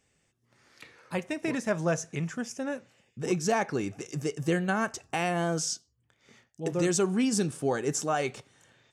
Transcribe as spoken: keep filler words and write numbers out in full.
I think they just have less interest in it. Exactly. They're not as... Well, there's a reason for it. It's like...